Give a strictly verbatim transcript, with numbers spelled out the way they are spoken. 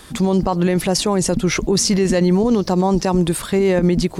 Tout le monde parle de l'inflation et ça touche aussi les animaux, notamment en termes de frais médicaux